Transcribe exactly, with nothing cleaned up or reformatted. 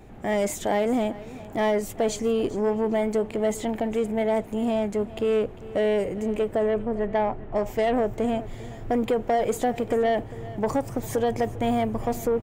style हैं, specially वो women जो कि वेस्टर्न कंट्रीज़ में रहती हैं, जो कि जिनके कलर बहुत ज़्यादा फेयर होते हैं, उनके ऊपर इस तरह के कलर बहुत खूबसूरत लगते हैं, बहुत सूट